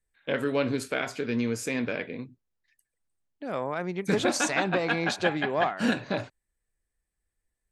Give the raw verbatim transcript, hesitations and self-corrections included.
Everyone who's faster than you is sandbagging. No, I mean, there's no sandbagging H W R.